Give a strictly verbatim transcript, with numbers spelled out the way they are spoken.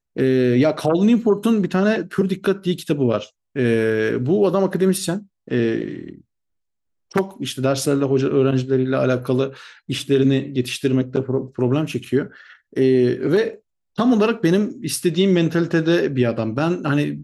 Ee, ya Cal Newport'un bir tane Pür Dikkat diye kitabı var. Ee, bu adam akademisyen. Ee, çok işte derslerle, hoca öğrencileriyle alakalı işlerini yetiştirmekte pro- problem çekiyor. Ee, ve tam olarak benim istediğim mentalitede bir adam. Ben hani